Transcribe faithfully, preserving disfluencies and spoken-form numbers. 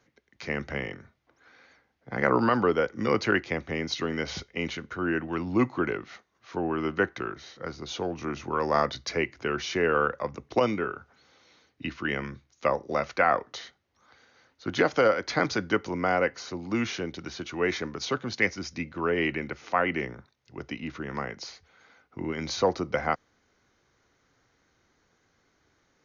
campaign. I got to remember that military campaigns during this ancient period were lucrative for the victors, as the soldiers were allowed to take their share of the plunder. Ephraim felt left out. So Jephthah attempts a diplomatic solution to the situation, but circumstances degrade into fighting with the Ephraimites, who insulted the half.